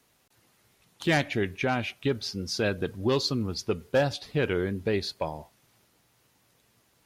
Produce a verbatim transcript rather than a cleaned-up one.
Catcher Josh Gibson said that Wilson was the best hitter in baseball.